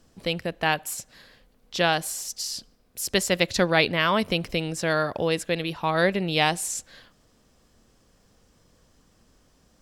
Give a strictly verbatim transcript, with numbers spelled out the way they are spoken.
think that that's just specific to right now. I think things are always going to be hard. And yes,